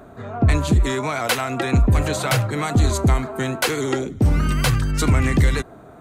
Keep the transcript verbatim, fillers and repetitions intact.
N G A, why I landing? Countryside, with my G's camping, yeah. So many girls.